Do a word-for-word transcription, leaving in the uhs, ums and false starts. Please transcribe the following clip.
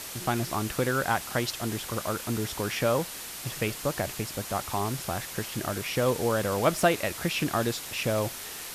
You can find us on Twitter at Christ underscore art underscore show, at Facebook at facebook.com slash Christian Artist Show, or at our website at christian artist show